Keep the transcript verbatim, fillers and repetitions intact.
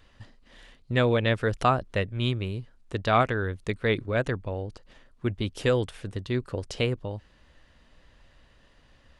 No one ever thought that Mimi, the daughter of the great Weatherbold, would be killed for the ducal table.